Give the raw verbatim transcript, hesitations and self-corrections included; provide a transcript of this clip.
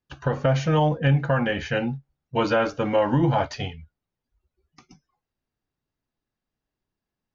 His professional incarnation was as the Maruha Team.